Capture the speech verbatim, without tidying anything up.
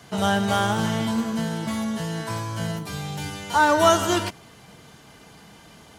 My mind, I was a